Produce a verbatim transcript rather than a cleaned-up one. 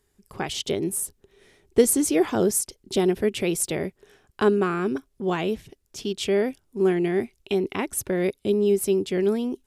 questions. This is your host, Jennifer Traister, a mom, wife, teacher, learner, and expert in using journaling